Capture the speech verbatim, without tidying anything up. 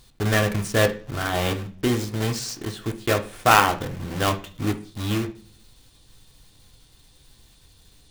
The mannequin said, "My business is with your father, not with you."